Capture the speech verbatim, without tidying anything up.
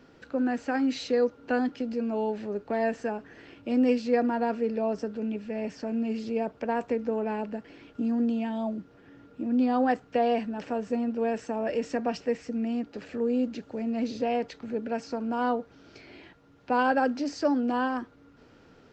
Começar a encher o tanque de novo com essa energia maravilhosa do universo, a energia prata e dourada em união, em união eterna, fazendo essa, esse abastecimento fluídico, energético, vibracional, para adicionar